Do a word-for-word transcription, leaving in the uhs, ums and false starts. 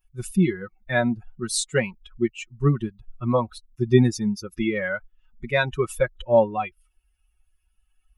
The fear and restraint which brooded amongst the denizens of the air began to affect all life.